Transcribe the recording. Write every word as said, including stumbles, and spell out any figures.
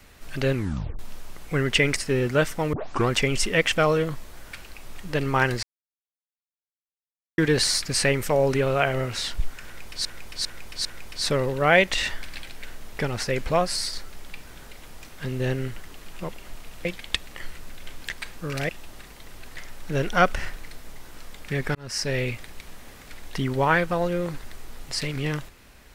And then when we change to the left one, we're going to change the X value, then minus. Do this the same for all the other arrows. So right, gonna say plus, and then oh, right, right, and then up, we're gonna say the Y value, same here.